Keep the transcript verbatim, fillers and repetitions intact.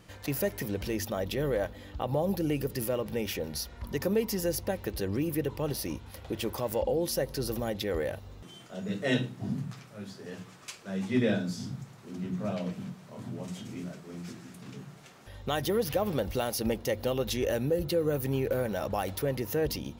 to effectively place Nigeria among the League of Developed Nations. The committee is expected to review the policy, which will cover all sectors of Nigeria. At the end, I say, Nigerians will be proud of what we are going to do. Nigeria's government plans to make technology a major revenue earner by twenty thirty